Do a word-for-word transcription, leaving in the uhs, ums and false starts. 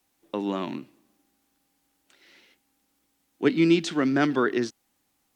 alone. What you need to remember is